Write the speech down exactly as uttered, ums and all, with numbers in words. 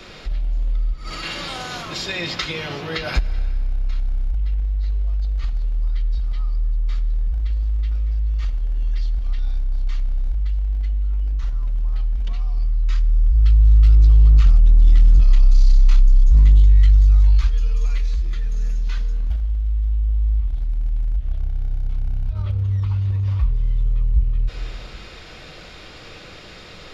This is getting real.